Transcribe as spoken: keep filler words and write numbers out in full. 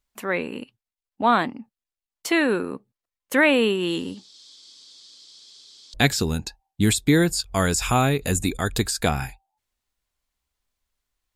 three. One, two, three. Excellent. Your spirits are as high as the Arctic sky.